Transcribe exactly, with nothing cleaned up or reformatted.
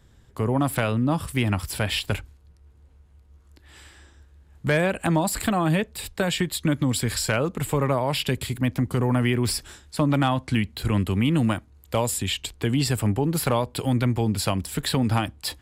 Corona-Fälle nach Weihnachtsfester. Wer eine Maske anhat, der schützt nicht nur sich selber vor einer Ansteckung mit dem Coronavirus, sondern auch die Leute rund um ihn herum. Das ist die Devise vom Bundesrat und dem Bundesamt für Gesundheit.